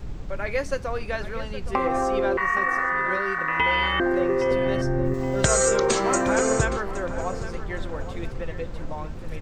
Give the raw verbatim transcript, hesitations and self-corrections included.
But I guess that's all you guys really need to see about this. That's really the main things to this. There's also, I don't remember if there are bosses in Gears of War two. It's been a bit too long for me